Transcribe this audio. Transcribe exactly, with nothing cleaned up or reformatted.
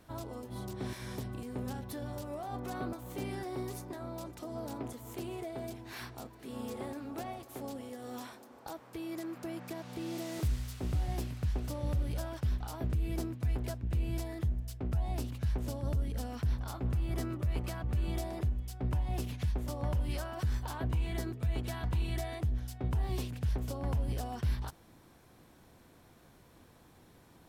You wrapped a rope around my feelings. Now I'm poor, I'm defeated. I'll beat and break for you. I'll beat and break, I beat and break for you. I'll beat and break, I beat and break for you. I'll beat and break, I beat and break for you. I'll beat and break, I beat and break for you.